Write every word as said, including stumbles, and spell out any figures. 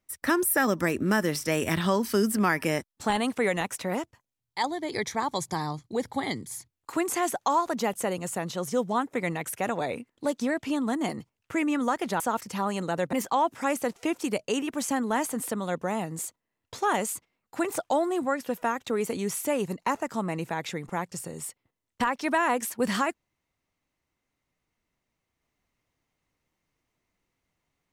Come celebrate Mother's Day at Whole Foods Market. Planning for your next trip? Elevate your travel style with Quince. Quince has all the jet-setting essentials you'll want for your next getaway, like European linen, premium luggage, soft Italian leather, and is all priced at fifty to eighty percent less than similar brands. Plus, Quince only works with factories that use safe and ethical manufacturing practices. Pack your bags with high